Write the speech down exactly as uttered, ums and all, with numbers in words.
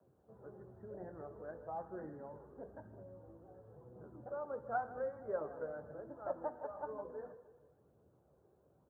Let's just tune in real quick. Talk radio. Doesn't sound like talk radio, Chris. That sounds like a little bit.